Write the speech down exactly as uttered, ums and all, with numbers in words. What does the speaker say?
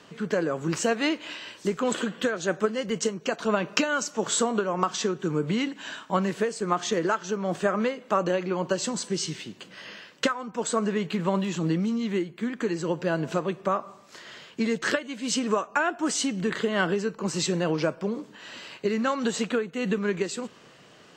Tout à l'heure, vous le savez, les constructeurs japonais détiennent quatre-vingt-quinze pour cent de leur marché automobile. En effet, ce marché est largement fermé par des réglementations spécifiques. quarante pour cent des véhicules vendus sont des mini-véhicules que les Européens ne fabriquent pas. Il est très difficile, voire impossible, de créer un réseau de concessionnaires au Japon. Et les normes de sécurité et d'homologation